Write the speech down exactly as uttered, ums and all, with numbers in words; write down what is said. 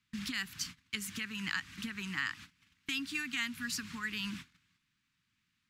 gift is giving that. Giving that. Thank you again for supporting